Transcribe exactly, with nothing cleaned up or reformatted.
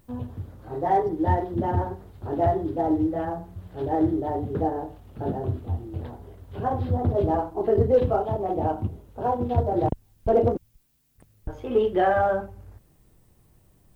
Tralalala, tralalala, tralalala, tralalala. Tralalala, on faisait deux fois, tralalala, tralalala. Siliga.